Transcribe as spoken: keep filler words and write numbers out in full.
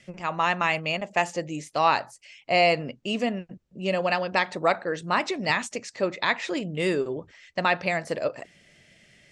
how my mind manifested these thoughts. And even, you know, when I went back to Rutgers, my gymnastics coach actually knew that my parents had